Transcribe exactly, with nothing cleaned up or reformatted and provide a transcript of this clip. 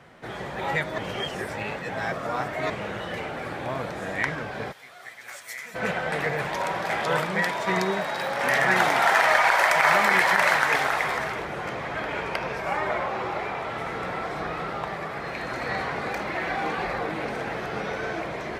I can't believe you're seeing in that block. Oh, dang. We're going to first pick two, three. How many pictures did it?